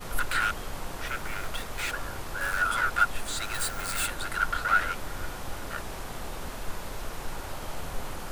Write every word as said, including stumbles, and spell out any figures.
of a tribute show where a whole bunch of singers and musicians are going to play